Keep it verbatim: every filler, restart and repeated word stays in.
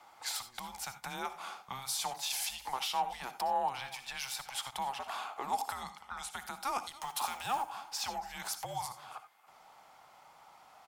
qui se donne cette air euh, scientifique, machin, oui, attends, j'ai étudié, je sais plus que toi, machin. Alors que le spectateur, il peut très bien, si on lui expose